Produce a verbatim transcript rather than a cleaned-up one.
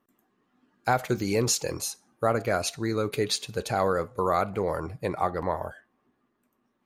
After the instance, Radagast relocates to the Tower of Barad-dûrn in Orgrimmar.